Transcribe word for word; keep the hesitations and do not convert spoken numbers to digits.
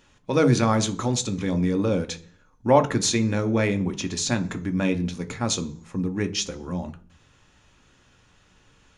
Although his eyes were constantly on the alert, Rod could see no way in which a descent could be made into the chasm from the ridge they were on.